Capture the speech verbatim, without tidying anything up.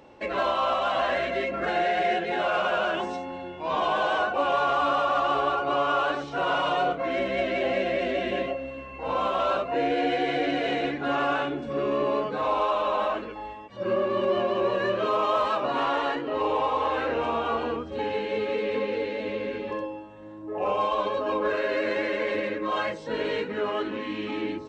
Guiding radiance above us shall be a beacon to God, true love and loyalty. All the way my Savior leads.